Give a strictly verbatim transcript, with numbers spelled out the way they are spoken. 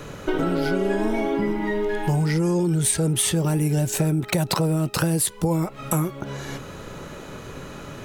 Bonjour. Bonjour, nous sommes sur Aligre F M quatre-vingt-treize point un.